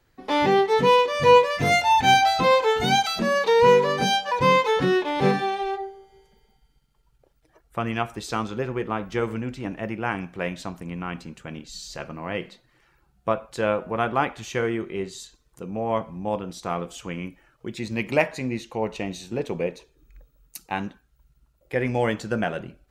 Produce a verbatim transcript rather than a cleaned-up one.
Funny enough, this sounds a little bit like Joe Venuti and Eddie Lang playing something in nineteen twenty-seven or eight. But uh, what I'd like to show you is the more modern style of swinging, which is neglecting these chord changes a little bit and getting more into the melody.